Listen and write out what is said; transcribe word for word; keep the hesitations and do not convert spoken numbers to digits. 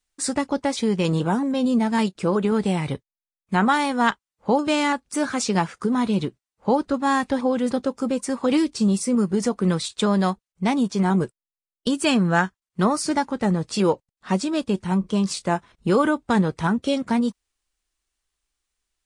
スダコタ州でにばんめに長い橋梁である。名前は、フォーベアッツ橋が含まれる、フォートバートホールド特別保留地に住む部族の首長の名にちなむ。以前は、ノースダコタの地を初めて探検したヨーロッパの探検家に